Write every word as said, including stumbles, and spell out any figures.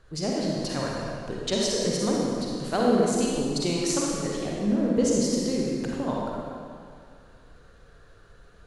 was ever in the tower, but just at this moment, the fellow in the steeple was doing something that he had no business to do with the clock.